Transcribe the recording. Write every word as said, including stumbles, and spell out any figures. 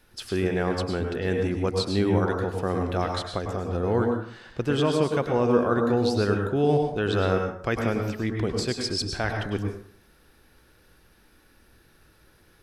It's for the announcement and the What's New article from docs python dot org. But there's also a couple other articles that are cool. There's a Python three point six is packed with